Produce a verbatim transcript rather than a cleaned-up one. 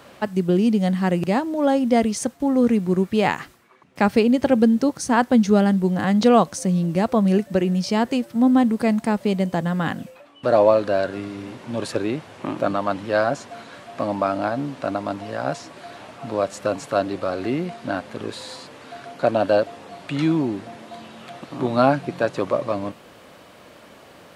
dapat dibeli dengan harga mulai dari sepuluh ribu rupiah. Kafe ini terbentuk saat penjualan bunga anjlok sehingga pemilik berinisiatif memadukan kafe dan tanaman. Berawal dari nursery, tanaman hias, pengembangan tanaman hias, buat stand-stand di Bali. Nah terus karena ada piu bunga kita coba bangun.